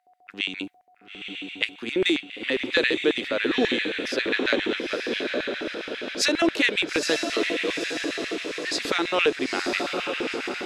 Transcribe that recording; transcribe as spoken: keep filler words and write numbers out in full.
Vini. E quindi meriterebbe di fare lui il segretario del partito. Se non che mi presento io, e si fanno le primarie.